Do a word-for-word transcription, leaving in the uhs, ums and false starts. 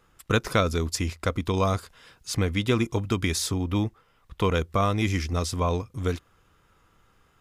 V predchádzajúcich kapitolách sme videli obdobie súdu, ktoré Pán Ježiš nazval veľkým.